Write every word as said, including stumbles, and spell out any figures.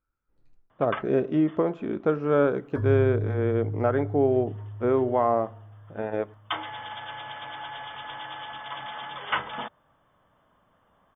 Tak, i powiem Ci też, że kiedy na rynku była